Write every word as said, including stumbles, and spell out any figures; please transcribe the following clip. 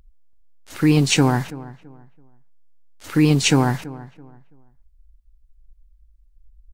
Pre-insure. Pre-insure.